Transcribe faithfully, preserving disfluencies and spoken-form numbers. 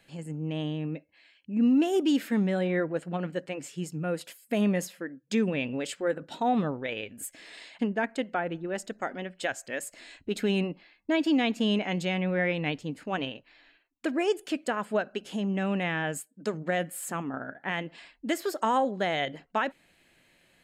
his name. You may be familiar with one of the things he's most famous for doing, which were the Palmer raids, conducted by the U S Department of Justice between nineteen nineteen and January nineteen twenty. The raids kicked off what became known as the Red Summer, and this was all led by